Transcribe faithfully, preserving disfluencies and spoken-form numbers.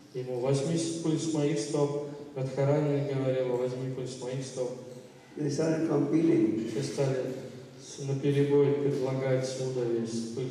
ему: возьми пульс моих стоп. Радхарани говорила: возьми пульс моих стоп. They started competing. Все стали наперебой предлагать Удаве пульс